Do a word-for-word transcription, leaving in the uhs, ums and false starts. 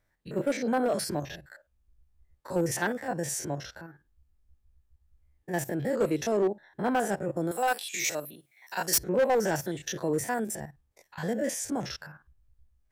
I poprosił mamę o smoczek. Kołysanka bez smoczka. Następnego wieczoru mama zaproponowała Kiciusiowi, aby spróbował zasnąć przy kołysance, ale bez smoczka.